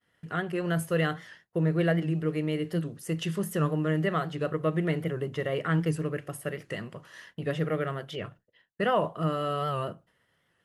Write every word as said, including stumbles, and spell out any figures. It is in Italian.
Anche una storia come quella del libro che mi hai detto tu, se ci fosse una componente magica, probabilmente lo leggerei anche solo per passare il tempo. Mi piace proprio la magia. Però, eh,